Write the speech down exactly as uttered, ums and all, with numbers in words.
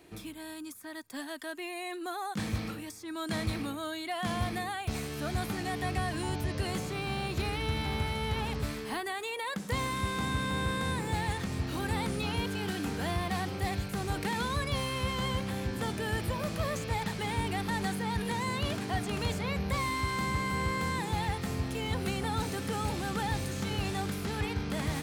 綺麗にされた花瓶も肥やしも何もいらない、その姿が美しい花になってほらに昼に笑ってその顔にゾクゾクして目が離せない味見して君の毒は私の薬って